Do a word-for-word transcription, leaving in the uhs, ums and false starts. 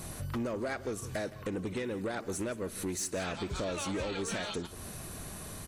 No, rap was, at in the beginning, rap was never freestyle because you always had to